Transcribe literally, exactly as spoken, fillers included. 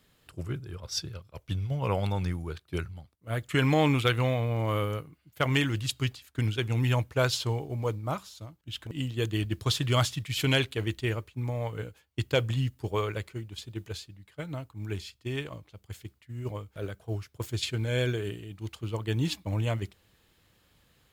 trouvé d'ailleurs assez rapidement. Alors on en est où actuellement ? Actuellement, nous avions euh, fermé le dispositif que nous avions mis en place au, au mois de mars, hein, puisqu'il y a des, des procédures institutionnelles qui avaient été rapidement euh, établies pour euh, l'accueil de ces déplacés d'Ukraine, hein, comme vous l'avez cité, entre la préfecture, euh, la Croix-Rouge professionnelle et, et d'autres organismes en lien avec